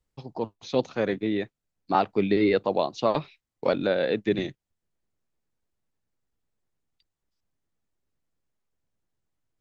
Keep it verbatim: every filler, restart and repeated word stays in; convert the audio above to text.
تاخد كورسات خارجية مع الكلية طبعا، صح ولا إيه الدنيا؟